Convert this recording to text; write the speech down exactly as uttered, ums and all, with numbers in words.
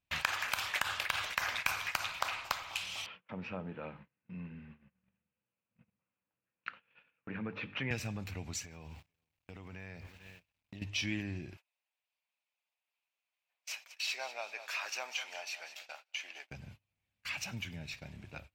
감사합니다. 음. 우리 한번 집중해서 한번 들어보세요. 여러분의 일주일 시간 가운데 가장 중요한 시간입니다. 주일 예배는 가장 중요한 시간입니다.